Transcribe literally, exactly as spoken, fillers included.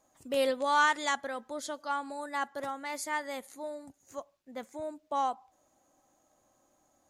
Billboard la propuso como una promesa de fun, de fun pop.